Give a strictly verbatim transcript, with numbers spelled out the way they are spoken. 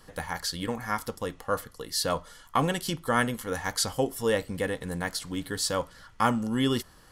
the Hexa. You don't have to play perfectly. So I'm going to keep grinding for the Hexa. Hopefully I can get it in the next week or so. I'm really